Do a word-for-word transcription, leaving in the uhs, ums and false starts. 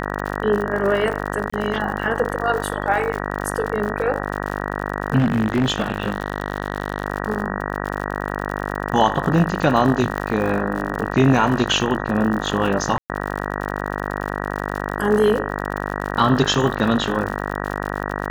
الروايات اللي هي الحاجات اللي بتبقى مش واقعية ديستوبيان كده. م- م، دي مش بحبها. مم. هو اعتقد انت كان عندك آه، قلت لي ان عندك شغل كمان شوية، صح؟ عندي ايه؟ عندك شغل كمان شوية.